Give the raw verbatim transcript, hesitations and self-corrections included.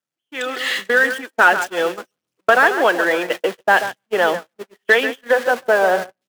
cute, very cute costume. But I'm wondering if that, you know, maybe strange to dress up uh,